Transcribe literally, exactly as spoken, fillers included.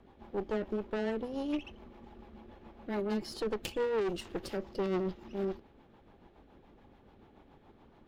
Would that be Birdie? Right next to the cage, protecting... Um,